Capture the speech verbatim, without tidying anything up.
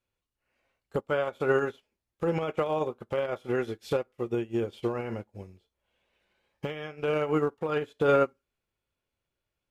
capacitors, pretty much all the capacitors except for the uh, ceramic ones. And uh, we replaced uh,